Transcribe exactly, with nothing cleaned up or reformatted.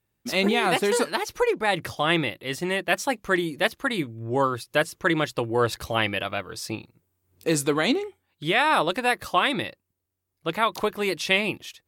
It's and pretty, yeah, that's, there's a, that's pretty bad climate, isn't it? That's like pretty. That's pretty worse. That's pretty much the worst climate I've ever seen. Is the raining? Yeah, look at that climate. Look how quickly it changed.